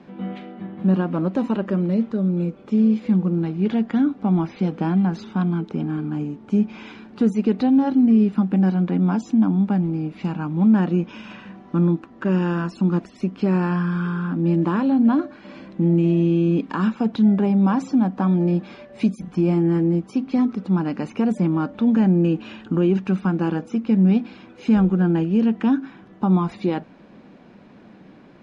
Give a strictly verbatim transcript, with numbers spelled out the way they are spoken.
Miarabanao tafaraka aminay eto amin'ity fiangonana iraka mpamafiadana azy fanantenana ity. Toezika trany ary ny fampianaran-dray masina momba ny fiarahamonina ary manomboka songatsika mendalana ny afatry ny ray masina tamin'ny fitsidihanantsika teto Madagasikara izay mahatonga ny lohahevitry ny fandarantsika ny hoe fiangonana iraka mpamafiadana.